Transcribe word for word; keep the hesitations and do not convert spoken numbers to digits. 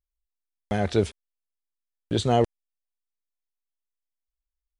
active just now.